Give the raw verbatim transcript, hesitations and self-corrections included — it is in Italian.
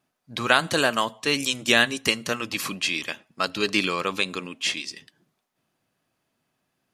Durante la notte gli indiani tentano di fuggire, ma due di loro vengono uccisi.